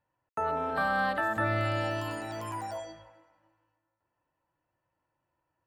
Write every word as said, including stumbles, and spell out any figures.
I'm not afraid.